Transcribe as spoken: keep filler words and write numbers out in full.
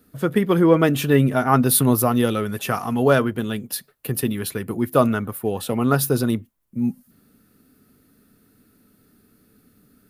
For people who are mentioning uh, Anderson or Zaniolo in the chat, I'm aware we've been linked continuously, but we've done them before. So unless there's any